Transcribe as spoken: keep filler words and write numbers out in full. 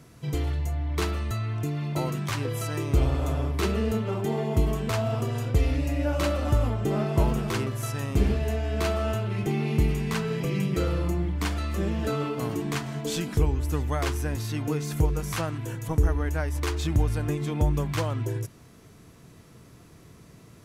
All the kids sing. All the kids sing. Uh, she closed her eyes and she wished for the sun from paradise. She was an angel on the run.